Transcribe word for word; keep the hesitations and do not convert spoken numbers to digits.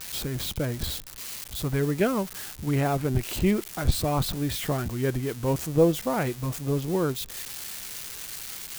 save space. So there we go. We have an acute isosceles triangle. You had to get both of those right, both of those words.